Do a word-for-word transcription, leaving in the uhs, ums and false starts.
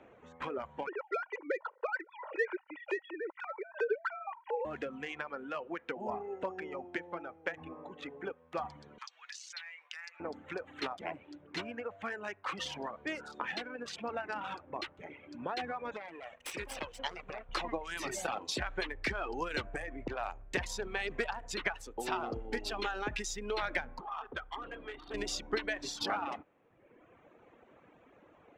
Pull up on your block and make a body. Niggas be stitching, they talking to the crowd. For the lean, I'm in love with the wall. Fucking your bitch from the back in Gucci flip flop. I'm with the same gang, no flip flop. These niggas fighting like Chris Rock. Bitch, I have him in the smoke like a hot box. My I got my dog like tiptoes on the back. Coco in my sock. Chop in the cut with a baby Glock. That's your main bitch, I just got some top. Ooh. Bitch on my line cause she know I got guap. The ornament and then she bring back the strap.